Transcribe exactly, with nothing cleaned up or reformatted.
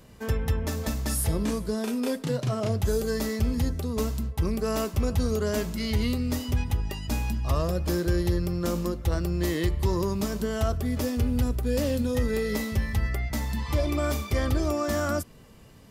සමුගන්නට ආදරයෙන් හිතුවා හුඟක්ම දුරක් ගිහින් ආදරයෙන් නම තන්නේ කොහමද අපි දැන් අපේ නොවේ